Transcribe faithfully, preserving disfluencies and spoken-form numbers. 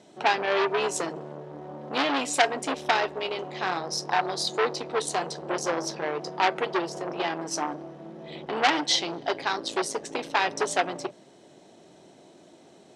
Primary reason: nearly seventy-five million cows, almost forty percent of Brazil's herd, are produced in the Amazon, and ranching accounts for sixty-five to seventy